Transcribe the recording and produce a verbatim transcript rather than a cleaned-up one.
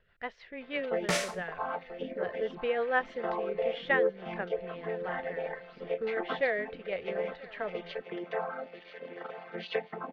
As for you, little duck, let this be a lesson to you to shun the company of flatterers, who are sure to get you into trouble.